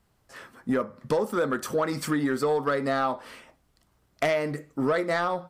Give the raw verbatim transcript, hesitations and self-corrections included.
You know, both of them are twenty-three years old right now. And right now,